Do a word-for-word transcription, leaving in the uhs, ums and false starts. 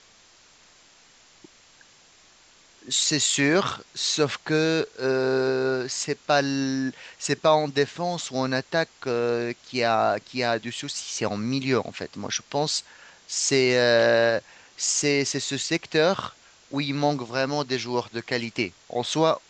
C'est sûr, sauf que euh, c'est pas l- c'est pas en défense ou en attaque euh, qui a qui a du souci, c'est en milieu en fait. Moi je pense c'est euh, c'est c'est ce secteur où il manque vraiment des joueurs de qualité. En soi,